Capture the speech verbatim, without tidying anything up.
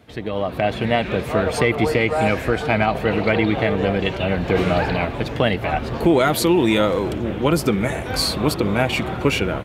To go a lot faster than that, but for safety's sake, you know, first time out for everybody, we kind of limit it to one hundred thirty miles an hour. It's plenty fast. Cool, absolutely. Uh, what is the max? What's the max you can push it at?